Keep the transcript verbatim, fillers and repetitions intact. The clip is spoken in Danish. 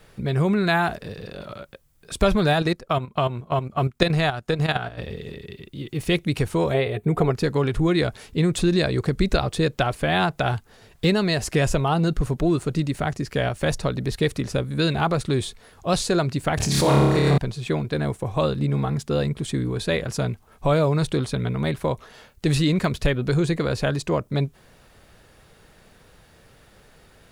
Men humlen er... Øh, spørgsmålet er lidt om, om, om, om den her, den her øh, effekt, vi kan få af, at nu kommer det til at gå lidt hurtigere, endnu tidligere, jo kan bidrage til, at der er færre, der ender med at skære sig meget ned på forbruget, fordi de faktisk er fastholdt i beskæftigelse. Vi ved, en arbejdsløs, også selvom de faktisk får en okay kompensation, den er jo forhøjet lige nu mange steder, inklusive i U S A, altså en højere understøttelse, end man normalt får. Det vil sige, at indkomsttabet behøver ikke at være særlig stort, men